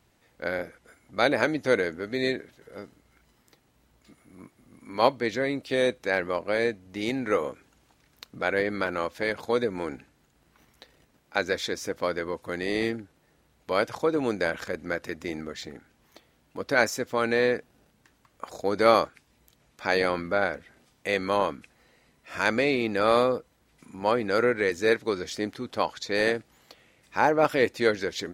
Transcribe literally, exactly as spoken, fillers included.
بله همینطوره. ببینید ما به جای اینکه در واقع دین رو برای منافع خودمون ازش استفاده بکنیم، باید خودمون در خدمت دین باشیم. متاسفانه خدا، پیامبر، امام، همه اینا ما اینا رو رزرو گذاشتیم تو تاقچه. هر وقت احتیاج داشتیم